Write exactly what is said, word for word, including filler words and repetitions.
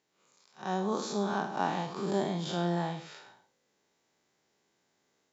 I worked so hard but I couldn't enjoy life